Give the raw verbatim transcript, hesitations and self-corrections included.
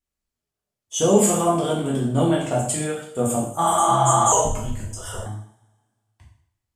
Zo veranderen we de nomenclatuur door van alle oprieken te gaan.